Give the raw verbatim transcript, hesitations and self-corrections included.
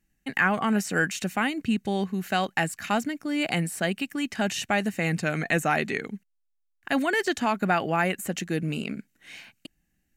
out on a search to find people who felt as cosmically and psychically touched by the Phantom as I do. I wanted to talk about why it's such a good meme.